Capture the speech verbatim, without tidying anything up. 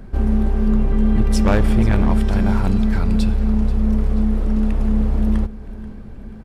mit zwei Fingern auf deiner Handkante.